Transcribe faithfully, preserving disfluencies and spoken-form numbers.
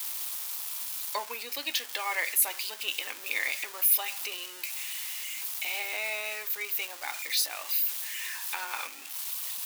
or when you look at your daughter, it's like looking in a mirror and reflecting everything about yourself. Um,